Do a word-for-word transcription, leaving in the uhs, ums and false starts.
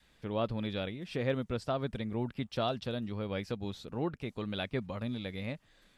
शुरुआत होने जा रही है। शहर में प्रस्तावित रिंग रोड की चाल चलन जो है भाई साहब उस रोड के कुल मिला के बढ़ने लगे हैं।